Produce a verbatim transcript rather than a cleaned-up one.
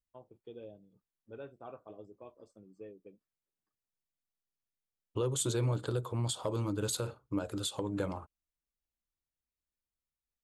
موقف كده يعني، بدأت تتعرف على أصدقائك أصلا إزاي وكده؟ والله بص، زي ما قلت لك، هم اصحاب المدرسه بعد كده اصحاب الجامعه.